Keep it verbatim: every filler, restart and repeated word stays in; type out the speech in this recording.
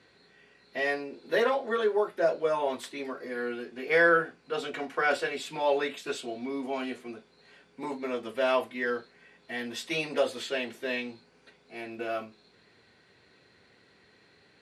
And they don't really work that well on steamer air. The, the air doesn't compress. Any small leaks, this will move on you from the movement of the valve gear. And the steam does the same thing. And um,